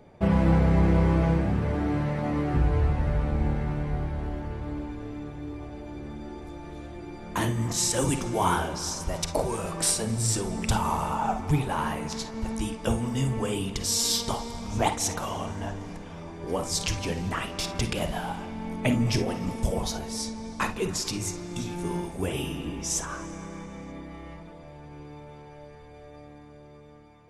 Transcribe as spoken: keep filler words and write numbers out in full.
And so it was that Quirks and Zoltar realized that the only way to stop Rexicon was to unite together and join forces against his evil ways.